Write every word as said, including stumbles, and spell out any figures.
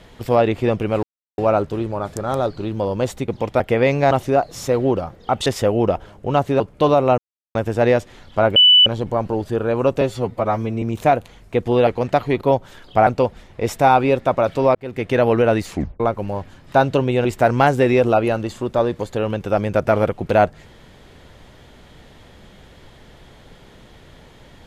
Va dirigido en primer lugar al turismo nacional, al turismo doméstico, importa que venga a una ciudad segura, segura, una ciudad con todas las necesarias para que no se puedan producir rebrotes o para minimizar que pudiera el contagio, y por tanto está abierta para todo aquel que quiera volver a disfrutarla, como tantos millones de turistas, más de diez la habían disfrutado, y posteriormente también tratar de recuperar